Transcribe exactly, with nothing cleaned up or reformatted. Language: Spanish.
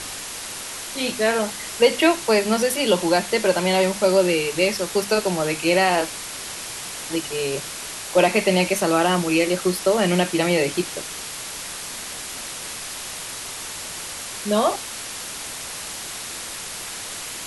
Sí, claro. De hecho, pues no sé si lo jugaste, pero también había un juego de, de eso, justo como de que era de que Coraje tenía que salvar a Muriel justo en una pirámide de Egipto. ¿No?